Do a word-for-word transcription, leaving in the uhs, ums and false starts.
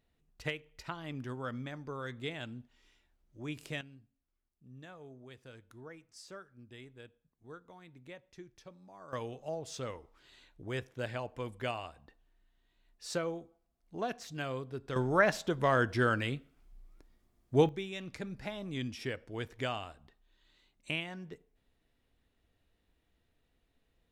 take time to remember again, we can know with a great certainty that we're going to get to tomorrow also with the help of God. So let's know that the rest of our journey will be in companionship with God. And